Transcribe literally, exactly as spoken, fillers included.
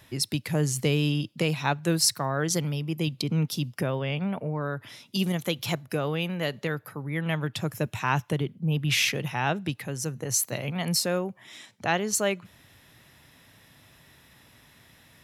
is because they they have those scars and maybe they didn't keep going, or even if they kept going, that their career never took the path that it maybe should have because of this thing. And so that is like